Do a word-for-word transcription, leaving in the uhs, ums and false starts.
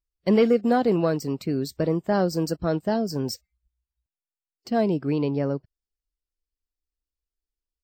and they lived not in ones and twos, but in thousands upon thousands. Tiny green and yellow